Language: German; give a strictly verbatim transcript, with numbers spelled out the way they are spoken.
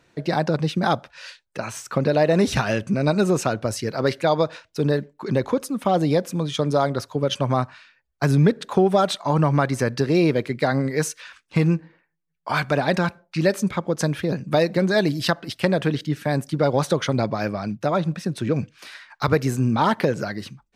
die Eintracht nicht mehr ab. Das konnte er leider nicht halten. Und dann ist es halt passiert. Aber ich glaube, so in der, in der kurzen Phase jetzt muss ich schon sagen, dass Kovac noch mal, also mit Kovac auch noch mal dieser Dreh weggegangen ist, hin, oh, bei der Eintracht die letzten paar Prozent fehlen. Weil, ganz ehrlich, ich, hab, ich kenne natürlich die Fans, die bei Rostock schon dabei waren. Da war ich ein bisschen zu jung. Aber diesen Makel, sage ich mal,